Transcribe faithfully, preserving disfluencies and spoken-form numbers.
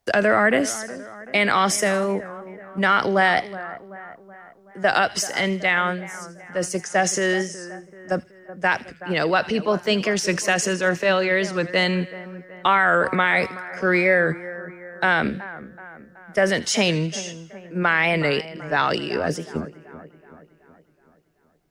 other artists, and also not let the ups and downs, the successes, the that you know what people think are successes or failures within our my career um, doesn't change my innate value as a human.